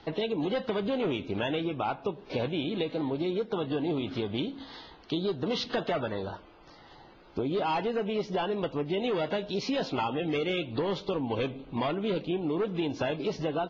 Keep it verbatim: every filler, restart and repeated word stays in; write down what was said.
कहते हैं कि मुझे तवज्जो नहीं हुई थी, मैंने ये बात तो कह दी लेकिन मुझे ये तवज्जो नहीं हुई थी अभी कि ये दमिश्क का क्या बनेगा। तो ये आजिज अभी इस जानिब मतवज्जे नहीं हुआ था कि इसी असना में मेरे एक दोस्त और मुहिब मौलवी हकीम नूरुद्दीन साहब इस जगह